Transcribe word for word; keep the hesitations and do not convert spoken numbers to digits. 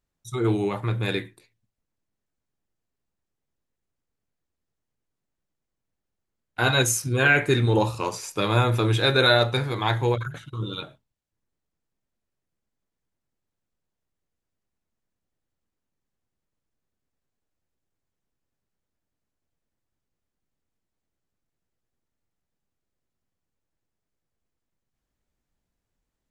سوقي واحمد مالك. انا سمعت الملخص تمام، فمش قادر اتفق معاك، هو اكشن ولا لا؟